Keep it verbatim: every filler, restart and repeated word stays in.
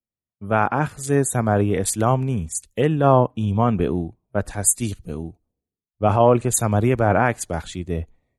و اخذ ثمره اسلام نیست الا ایمان به او و تصدیق به او، و حال که ثمره برعکس بخشیده